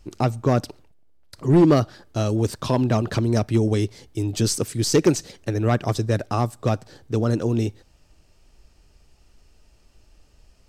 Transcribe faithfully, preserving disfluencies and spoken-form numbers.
I've got Rima uh, with Calm Down coming up your way in just a few seconds, and then right after that I've got the one and only